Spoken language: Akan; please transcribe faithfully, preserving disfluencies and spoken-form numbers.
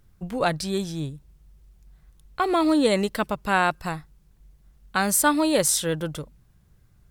bu adeɛ yie. Ama ho yɛ anika papaapa. Ansa ho yɛ sere dodo.